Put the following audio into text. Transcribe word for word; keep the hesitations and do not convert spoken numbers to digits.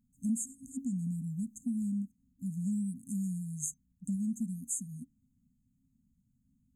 And some people, no matter what time of year it is, go into that site.